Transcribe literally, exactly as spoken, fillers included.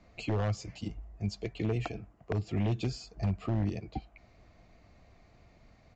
curiosity and speculation, both religious and prurient.